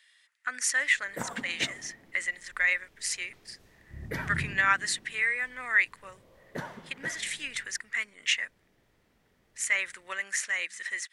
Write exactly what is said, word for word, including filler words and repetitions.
Unsocial in his pleasures, as in his graver pursuits, brooking neither superior nor equal, he admitted few to his companionship, save the willing slaves of his